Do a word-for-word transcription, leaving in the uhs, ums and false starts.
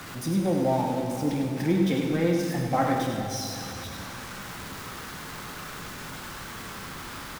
Medieval wall, including three gateways and barbicans.